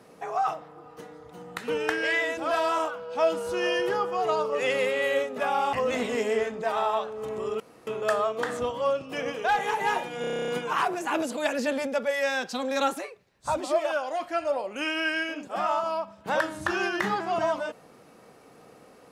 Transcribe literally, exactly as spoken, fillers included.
Linda, I'll see you for Linda, Linda. اي اي اي عبس عبس خويا على جال ليندا باي تشرب لي راسي عبس شويه روك اند رول ليندا هزي يا فرح